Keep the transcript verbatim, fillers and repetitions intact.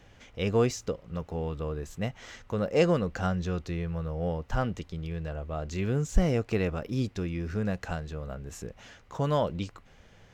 エゴイストの行動ですね。このエゴの感情というものを端的に言うならば、自分さえ良ければいいというふうな感情なんです。この理